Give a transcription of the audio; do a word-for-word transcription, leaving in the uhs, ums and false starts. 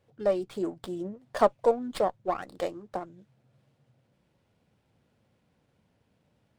離條件及工作環境等